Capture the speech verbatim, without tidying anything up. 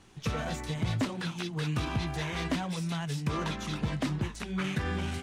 Trust and told me you were leaving. How am I to know that you won't do it to me?